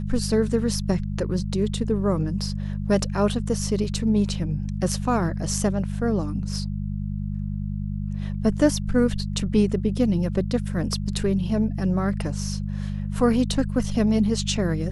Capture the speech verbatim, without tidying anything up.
preserve the respect that was due to the Romans, went out of the city to meet him, as far as seven furlongs. But this proved to be the beginning of a difference between him and Marcus, for he took with him in his chariot